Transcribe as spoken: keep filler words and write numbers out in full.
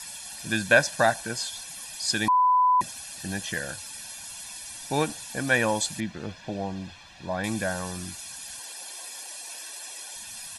It is best practice sitting in a chair, but it may also be performed lying down